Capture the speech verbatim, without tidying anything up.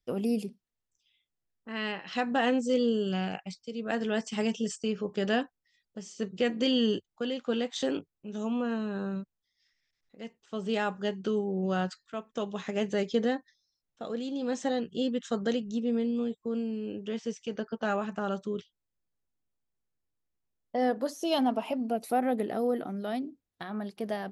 قوليلي. آه، حابة أنزل آه، أشتري بقى دلوقتي حاجات للصيف وكده. بس بجد ال... كل الكوليكشن اللي هم حاجات فظيعة بجد، وكروب توب وحاجات زي كده. فقوليلي مثلا ايه بتفضلي تجيبي منه يكون دريسز كده قطعة واحدة على طول؟ أه بصي، انا بحب اتفرج الاول اونلاين، اعمل كده